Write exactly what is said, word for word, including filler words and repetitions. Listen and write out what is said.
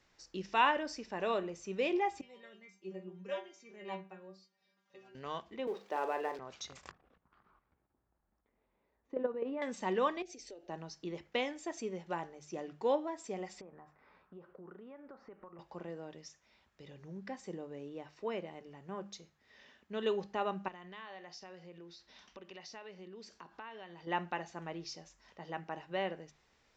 y faros y faroles y velas y velones y relumbrones y relámpagos, pero no le gustaba la noche. Se lo veía en salones y sótanos y despensas y desvanes y alcobas y alacenas y escurriéndose por los corredores, pero nunca se lo veía afuera en la noche. No le gustaban para nada las llaves de luz, porque las llaves de luz apagan las lámparas amarillas, las lámparas verdes,